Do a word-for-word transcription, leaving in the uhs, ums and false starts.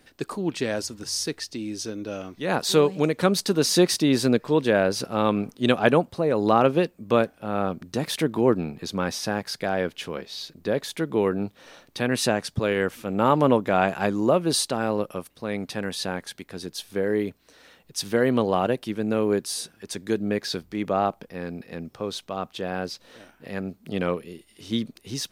the cool jazz of the sixties and uh, yeah. So when it comes to the sixties and the cool jazz, um, you know, I don't play a lot of it, but uh, Dexter Gordon is my sax guy of choice. Dexter Gordon, tenor sax player, phenomenal guy. I love his style of playing tenor sax because it's very, it's very melodic, even though it's it's a good mix of bebop and and post bop jazz. Yeah. And you know, he he's